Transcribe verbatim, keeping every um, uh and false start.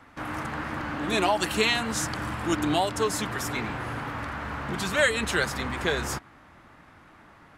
And then all the cans with the Malto Super Skinny, which is very interesting because